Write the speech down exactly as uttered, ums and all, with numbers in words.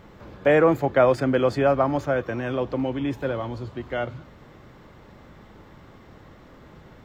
pero enfocados en velocidad. Vamos a detener al automovilista y le vamos a explicar